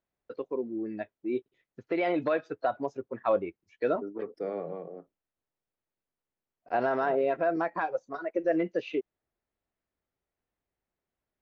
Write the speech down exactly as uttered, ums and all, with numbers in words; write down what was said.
تخرج وانك ايه تستري يعني الفايبس بتاعت مصر تكون حواليك، مش كده؟ بالظبط، اه اه انا مع يعني فاهم معاك حق، بس معنى كده ان انت الشيء